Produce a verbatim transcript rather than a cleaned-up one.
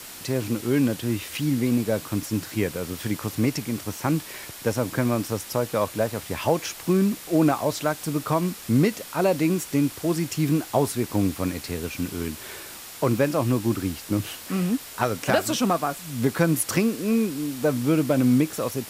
ätherischen Ölen natürlich viel weniger konzentriert. Also für die Kosmetik interessant. Deshalb können wir uns das Zeug ja auch gleich auf die Haut sprühen, ohne Ausschlag zu bekommen. Mit allerdings den positiven Auswirkungen von ätherischen Ölen. Und wenn es auch nur gut riecht. Ne? Mhm. Also klar, das ist schon mal was. Wir können es trinken. Da würde bei einem Mix aus